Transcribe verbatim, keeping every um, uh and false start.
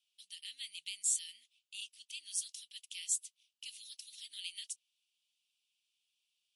de Hamann et Benson, et écoutez nos autres podcasts, que vous retrouverez dans les notes.